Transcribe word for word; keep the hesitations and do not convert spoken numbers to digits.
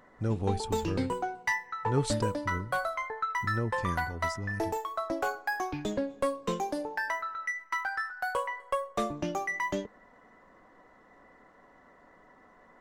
No voice was heard, no step moved, no candle was lighted.